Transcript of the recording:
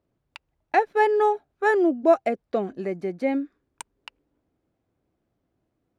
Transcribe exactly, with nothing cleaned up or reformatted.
Eƒe no ƒe nugbɔ etɔ̃ le dzedzem.